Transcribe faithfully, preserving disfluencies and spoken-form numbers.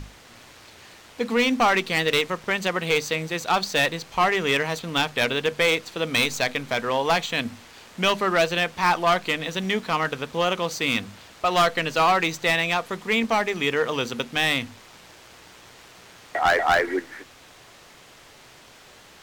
The Green Party candidate for Prince Edward Hastings is upset his party leader has been left out of the debates for the May second federal election. Milford resident Pat Larkin is a newcomer to the political scene, but Larkin is already standing up for Green Party leader Elizabeth May. I, I would